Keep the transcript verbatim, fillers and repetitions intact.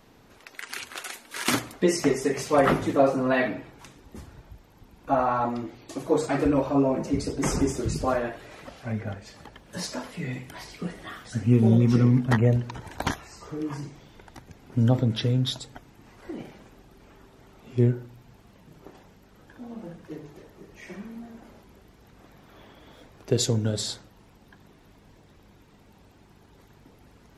Biscuits that expired in two thousand eleven. Um, of course, I don't know how long it takes a biscuits to expire. Right, guys. The stuff you must go to the here, leave them again. That's crazy. Nothing changed. Okay. Here. Oh, the, the, the, the China. This one is